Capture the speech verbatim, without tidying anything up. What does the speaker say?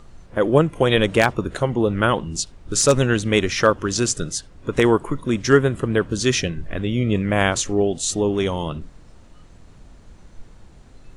At one point in a gap of the Cumberland Mountains, the Southerners made a sharp resistance, but they were quickly driven from their position, and the Union mass rolled slowly on.